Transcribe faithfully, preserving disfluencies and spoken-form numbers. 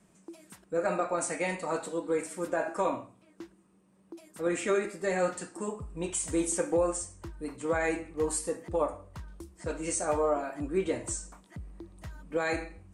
Welcome back once again to how to cook great food dot com. I will show you today how to cook mixed vegetables with dried roasted pork. So this is our uh, ingredients. Dried